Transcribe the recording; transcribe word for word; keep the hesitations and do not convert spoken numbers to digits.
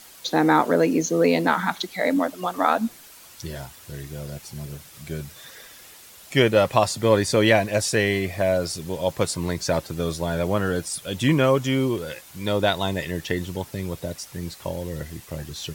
them out really easily and not have to carry more than one rod. Yeah, there you go. That's another good good uh, possibility. So yeah, an S A has, well, I'll put some links out to those lines. I wonder, it's, uh, do you know, do you know that line, that interchangeable thing, what that thing's called, or you probably just